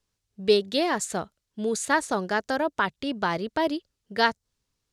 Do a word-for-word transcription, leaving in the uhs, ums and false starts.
ବେଗେ ଆସ, ମୂଷା ସଙ୍ଗାତର ପାଟି ବାରି ପାରି ଗା